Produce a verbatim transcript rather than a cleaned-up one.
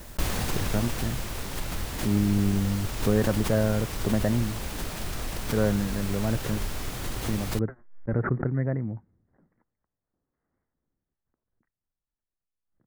interesante y poder aplicar tu mecanismo. Pero en, en lo malo es que sí, tampoco te resulta el mecanismo.